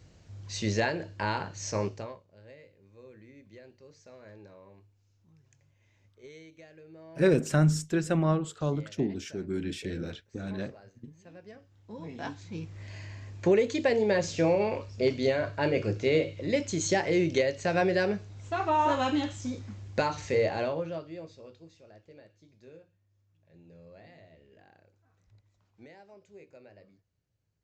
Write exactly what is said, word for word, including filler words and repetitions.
Suzanne a cent ans, révolu bientôt cent un an. Evet, sen strese maruz kaldıkça oluşuyor böyle şeyler. Yani Ça va bien? Oh, Oui. parfait. Pour l'équipe animation, eh bien, à mes côtés, Laetitia et Huguette. Ça va, mesdames? Ça Ça va. va, merci. Parfait. Alors aujourd'hui, on se retrouve sur la thématique de Noël. Mais avant tout, et comme à l'habitude,